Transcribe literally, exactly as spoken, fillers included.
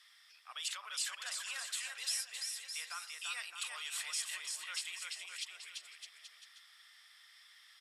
Aber ich glaube, dass das eher ein Typ ist, der dann eher in Treue festhält oder steht.